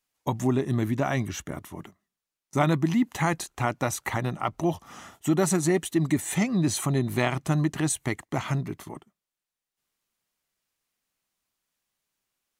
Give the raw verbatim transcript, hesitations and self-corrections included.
obwohl er immer wieder eingesperrt wurde. Seiner Beliebtheit tat das keinen Abbruch, so dass er selbst im Gefängnis von den Wärtern mit Respekt behandelt wurde.